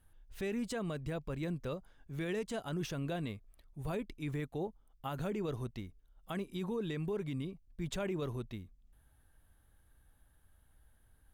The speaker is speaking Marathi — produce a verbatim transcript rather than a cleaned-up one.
फेरीच्या मध्यापर्यंत वेळेच्या अनुषंगाने व्हाईट इव्हेको आघाडीवर होती आणि इगो लेम्बोर्गिनी पिछाडीवर होती.